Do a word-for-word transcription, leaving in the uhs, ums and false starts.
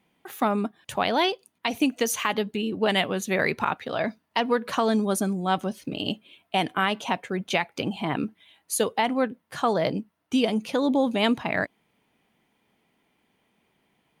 from Twilight. I think this had to be when it was very popular. Edward Cullen was in love with me, and I kept rejecting him. So Edward Cullen, the unkillable vampire,